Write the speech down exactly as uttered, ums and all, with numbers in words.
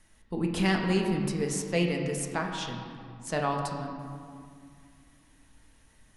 But we can't leave him to his fate in this fashion, said Altamont.